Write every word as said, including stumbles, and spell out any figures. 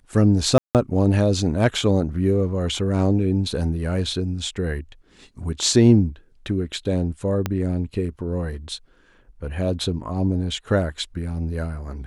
From the summit, one has an excellent view of our surroundings and the ice in the strait, which seemed to extend far beyond Cape Royds, but had some ominous cracks beyond the island.